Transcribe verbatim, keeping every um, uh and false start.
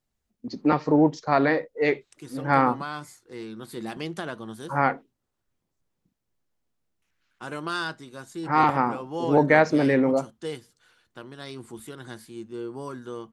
जितना फ्रूट्स खा लें एक, que son como हाँ más, eh, no sé, la menta, ¿la conoces? हाँ Aromática, sí, por हाँ हाँ ejemplo, वो boldo, गैस que में ले hay लूंगा। muchos tés. También hay infusiones así de boldo.